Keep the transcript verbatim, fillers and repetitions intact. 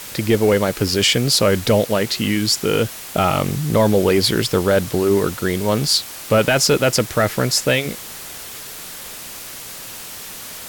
to give away my position, so I don't like to use the um, normal lasers, the red, blue, or green ones. But that's a, that's a preference thing.